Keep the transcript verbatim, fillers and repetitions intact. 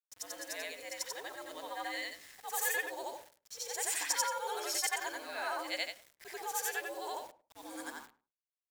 저는 여기에 정말 못하는 버스를 보고 진짜 잘 시작하는 거예요. 그 버스를 보고